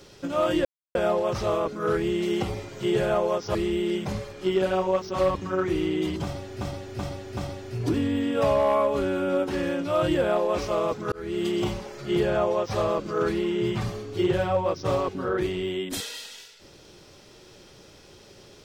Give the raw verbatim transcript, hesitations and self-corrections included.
Yeah, what's up, Marine? Yeah, what's up, yeah, what's up, Marine? We are living a yellow submarine. Yellow submarine. Yellow submarine.